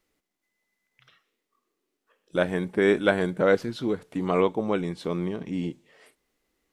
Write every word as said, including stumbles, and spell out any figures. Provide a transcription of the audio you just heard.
La gente, la gente a veces subestima algo como el insomnio y